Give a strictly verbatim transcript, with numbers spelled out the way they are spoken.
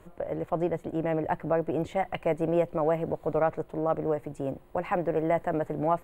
لفضيلة الإمام الأكبر بإنشاء أكاديمية مواهب وقدرات للطلاب الوافدين، والحمد لله تمت الموافقة